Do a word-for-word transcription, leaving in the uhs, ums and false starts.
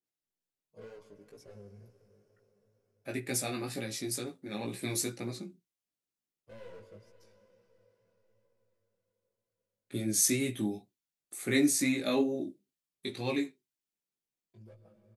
اه خد كاس عالم. خدت كأس عالم آخر عشرين سنة من أول ألفين وستة مثلا. اه خدت. جنسيته فرنسي أو إيطالي؟ لا.